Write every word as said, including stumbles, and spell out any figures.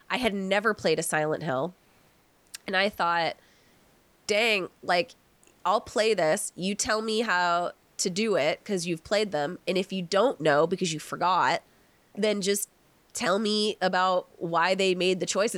I had never played a Silent Hill. And I thought, dang, like, I'll play this. You tell me how to do it because you've played them. And if you don't know because you forgot, then just tell me about why they made the choice.